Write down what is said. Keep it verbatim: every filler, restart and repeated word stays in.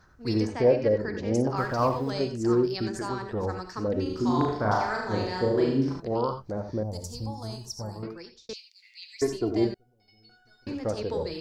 We It is decided said to that in purchase our table thousands of legs on years, people would Amazon from a grow company called Carolina Leg Company. The table legs were in great shape, and we received them. The table base